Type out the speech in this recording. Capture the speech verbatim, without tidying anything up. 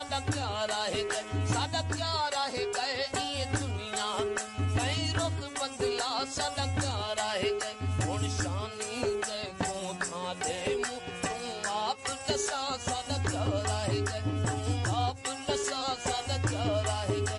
साडा प्यारा है गए साडा प्यारा है गए ये दुनिया कई रुख बदला साडा प्यारा है गए हुण शानी गए को था दे मुँह तू आप दसा साडा प्यारा है गए तू आप दसा साडा प्यारा है गए